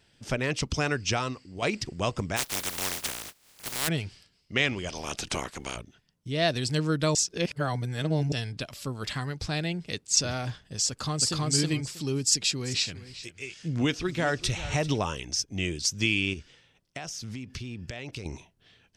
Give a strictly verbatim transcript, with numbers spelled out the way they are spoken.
Financial planner John White, welcome back. Good morning, John. Good morning. Man, we got a lot to talk about. Yeah, there's never a dull and for retirement planning, it's uh, it's a constant, a constant moving, fluid situation. With regard to headlines news, the S V P banking